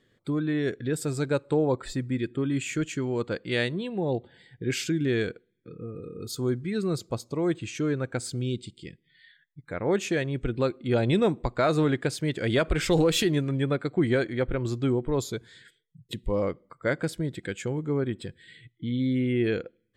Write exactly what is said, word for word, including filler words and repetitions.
то ли лесозаготовок в Сибири, то ли еще чего-то. И они, мол, решили э, свой бизнес построить еще и на косметике. И, короче, они предлаг... и они нам показывали косметику. А я пришел вообще ни на, ни на какую. Я, я прям задаю вопросы. Типа, какая косметика? О чем вы говорите? И